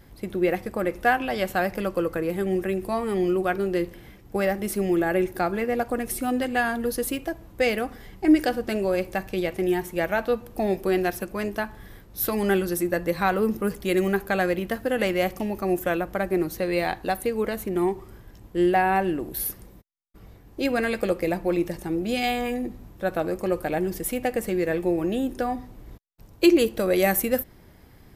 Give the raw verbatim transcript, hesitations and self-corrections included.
Si tuvieras que conectarla, ya sabes que lo colocarías en un rincón, en un lugar donde puedas disimular el cable de la conexión de la lucecita, pero en mi caso tengo estas que ya tenía hacía rato. Como pueden darse cuenta, son unas lucecitas de Halloween, pues tienen unas calaveritas, pero la idea es como camuflarlas para que no se vea la figura, sino la luz. Y bueno, le coloqué las bolitas también, tratando de colocar las lucecitas, que se viera algo bonito. Y listo, bellas, así de